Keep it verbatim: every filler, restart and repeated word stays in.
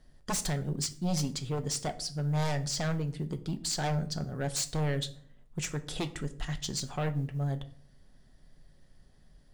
This time it was easy to hear the steps of a man sounding through the deep silence on the rough stairs, which were caked with patches of hardened mud.